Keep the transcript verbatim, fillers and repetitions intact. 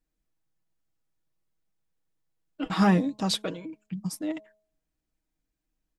はい、確かにありますね。